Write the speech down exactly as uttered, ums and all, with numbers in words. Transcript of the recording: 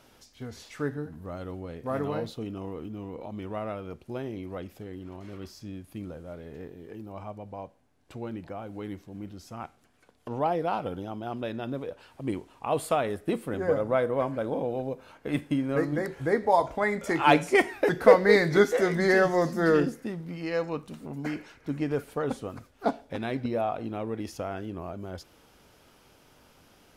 just triggered right away. Right and away. Also, you know, you know, I mean, right out of the plane, right there. You know, I never see a thing like that. I, you know, I have about twenty guys waiting for me to sign. Right out of it. I mean, I'm like, I never. I mean, outside it's different, yeah. but right away, I'm like, whoa, whoa. You know, they, they, they bought plane tickets to come in just to be just, able to, just to be able to for me to get the first one. And I, uh, you know, already signed. You know, I'm.